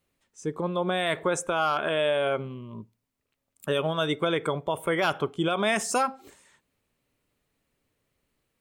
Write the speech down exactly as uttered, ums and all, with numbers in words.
Secondo me questa è, era una di quelle che ha un po' fregato chi l'ha messa.